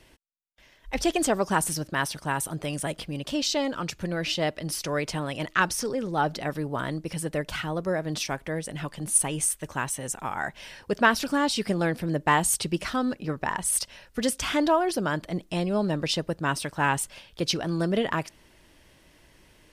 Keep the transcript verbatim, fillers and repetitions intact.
I've taken several classes with Masterclass on things like communication, entrepreneurship, and storytelling, and absolutely loved every one because of their caliber of instructors and how concise the classes are. With Masterclass, you can learn from the best to become your best. For just ten dollars a month, an annual membership with Masterclass gets you unlimited access